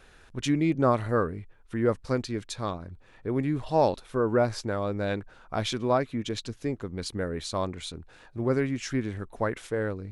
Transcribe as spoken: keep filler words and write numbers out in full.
But you need not hurry, for you have plenty of time, and when you halt for a rest now and then, I should like you just to think of Miss Mary Saunderson, and whether you treated her quite fairly.